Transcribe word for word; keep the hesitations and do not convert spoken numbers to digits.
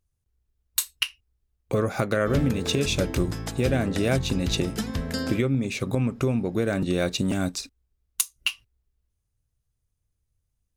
Oluhagala lw'emineke eshatu y'erangi ya kinekye luli omu maisho g'omutumba ogw'erangi ya kinyaatsi.